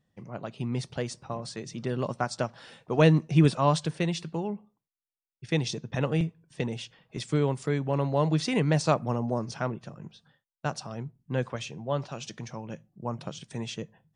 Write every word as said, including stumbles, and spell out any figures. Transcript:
right? Like he misplaced passes, he did a lot of bad stuff. But when he was asked to finish the ball, he finished it. The penalty finish, his through on through, one on one. We've seen him mess up one on ones how many times? That time, no question. One touch to control it, one touch to finish it.